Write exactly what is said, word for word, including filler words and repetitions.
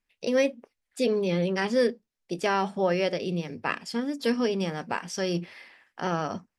因为今年应该是比较活跃的一年吧，算是最后一年了吧，所以呃，